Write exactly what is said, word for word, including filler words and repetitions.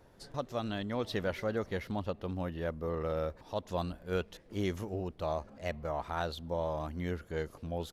hatvannyolc éves vagyok, és mondhatom, hogy ebből hatvanöt év óta ebbe a házba nyürkök, mozgok.